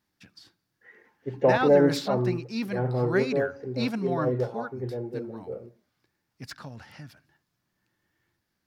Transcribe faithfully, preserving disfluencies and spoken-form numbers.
Now there is something even greater, even more important than Rome. It's called heaven.